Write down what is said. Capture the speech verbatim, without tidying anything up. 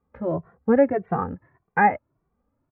Cool. What a good song. I